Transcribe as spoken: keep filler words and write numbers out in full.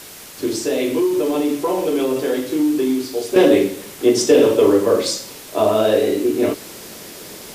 to say move the money from the military to the useful spending instead of the reverse. Uh, you know.